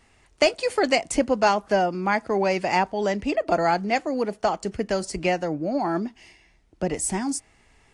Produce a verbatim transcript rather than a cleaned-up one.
Thank you for that tip about the microwave apple and peanut butter. I never would have thought to put those together warm, but it sounds